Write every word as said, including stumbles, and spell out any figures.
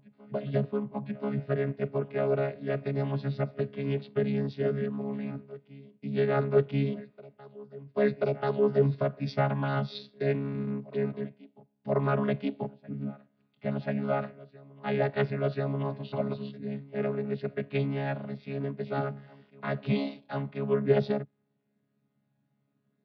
Vaya, fue un poquito diferente porque ahora ya tenemos esa pequeña experiencia de momento aquí. Y llegando aquí, pues tratamos de enfatizar más en, en formar un equipo que nos ayudara. Allá casi lo hacíamos nosotros solos, era una iglesia pequeña, recién empezada. Aquí, aunque volví a ser